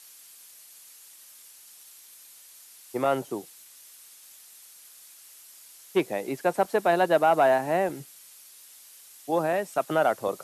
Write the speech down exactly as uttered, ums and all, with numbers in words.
हिमांशु। ठीक है, इसका सबसे पहला जवाब आया है, वो है सपना राठौर का।